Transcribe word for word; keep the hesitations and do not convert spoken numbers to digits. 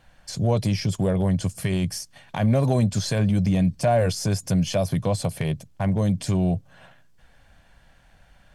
what issues we are going to fix. I'm not going to sell you the entire system just because of it. I'm going to